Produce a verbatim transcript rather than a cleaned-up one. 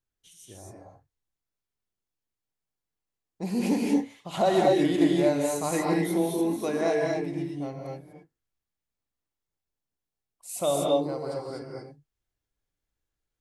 Ya. Hayır değil yani saygım sonsuzsa ya yani değil yani. Sağ ol yapacak.